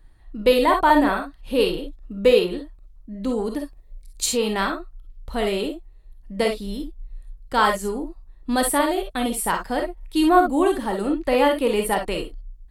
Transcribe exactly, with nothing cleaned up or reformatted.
बेलापाना हे बेल, दूध, छेना, फळे, दही, काजू, मसाले आणि साखर किंवा गूळ घालून तयार केले जाते.